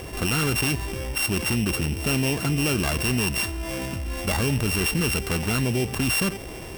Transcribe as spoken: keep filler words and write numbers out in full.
Polarity, switching between thermal and low light image. The home position is a programmable preset